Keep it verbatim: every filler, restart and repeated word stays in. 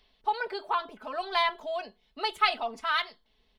เพราะมันคือความผิดของโรงแรมคุณไม่ใช่ของฉัน